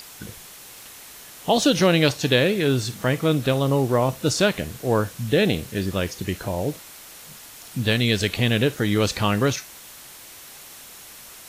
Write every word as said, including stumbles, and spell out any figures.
Also joining us today is Franklin Delano Roth the Second, or Denny as he likes to be called. Denny is a candidate for U S Congress